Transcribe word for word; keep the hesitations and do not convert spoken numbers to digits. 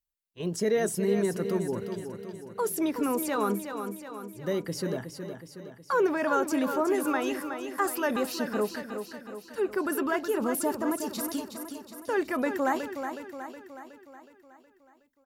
Интересный метод уборки. Усмехнулся он. Дай-ка сюда. Он вырвал телефон из моих ослабевших рук. Только бы заблокировался автоматически. Только бы Клайд